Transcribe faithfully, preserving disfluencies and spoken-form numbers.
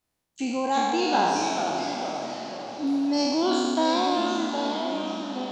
Figurativas. Me gusta